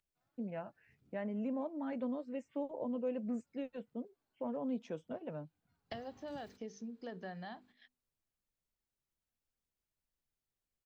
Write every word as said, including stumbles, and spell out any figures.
ya. Yani limon, maydanoz ve su, onu böyle bızlıyorsun. Sonra onu içiyorsun, öyle mi? Evet evet, kesinlikle dene.